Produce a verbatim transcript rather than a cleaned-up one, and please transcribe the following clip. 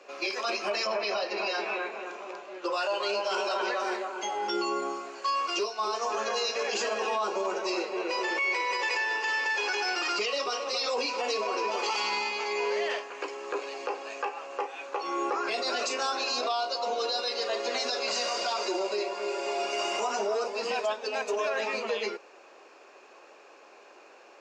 एक बार खड़े होकर हाजरियां दोबारा नहीं कहांगा बेटा जो मां नूं वंडदे जो कृष्ण भगवान नूं वंडदे जेड़े बनते वही खड़े होने कहते नचना भी इबादत हो जाए जो नचने का किसी को ढंग होवे होर किसी रंग की लोड़ नहीं।